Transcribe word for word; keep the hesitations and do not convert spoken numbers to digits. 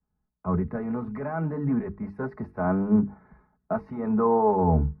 Ahorita hay unos grandes libretistas que están haciendo